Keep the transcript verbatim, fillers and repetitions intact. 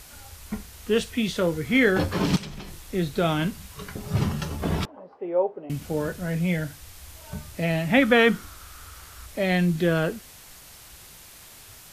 This piece over here is done. That's the opening for it right here. And hey, babe. And uh,